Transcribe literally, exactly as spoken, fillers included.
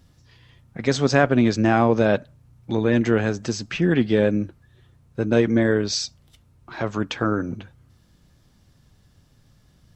I guess what's happening is now that Lilandra has disappeared again, the nightmares have returned.